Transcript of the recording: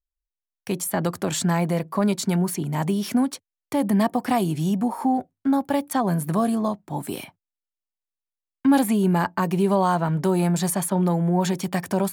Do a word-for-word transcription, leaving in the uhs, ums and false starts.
Keď sa doktor Schneider konečne musí nadýchnuť, Ted na pokraji výbuchu, no predsa len zdvorilo povie. Mrzí ma, ak vyvolávam dojem, že sa so mnou môžete takto rozprávať.